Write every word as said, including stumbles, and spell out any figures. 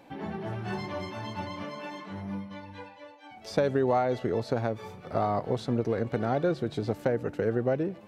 Savoury-wise, we also have uh, awesome little empanadas, which is a favourite for everybody.